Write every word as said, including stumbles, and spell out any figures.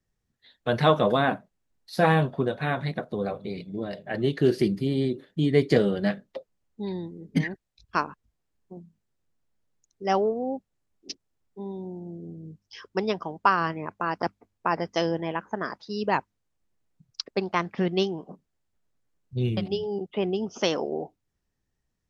มันเท่ากับว่าสร้างคุณภาพให้กับตัวเราเองด้วยอันนี้คือสิ่งที่ที่ได้เจอนะอืมอืมค่ะอืมแล้วอืมมันอย่างของปาเนี่ยปาจะปาจะเจอในลักษณะที่แบบเป็นการเทรนนิ่งอืมเทรนนิ่งเทรนนิ่งเซลล์